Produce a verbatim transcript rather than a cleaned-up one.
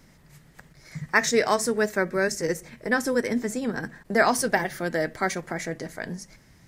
Actually, also with fibrosis and also with emphysema, they're also bad for the partial pressure difference.